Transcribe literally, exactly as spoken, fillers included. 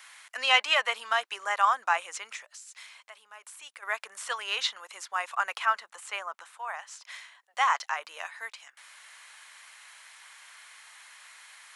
and the idea that he might be led on by his interests, that he might seek a reconciliation with his wife on account of the sale of the forest, that idea hurt him.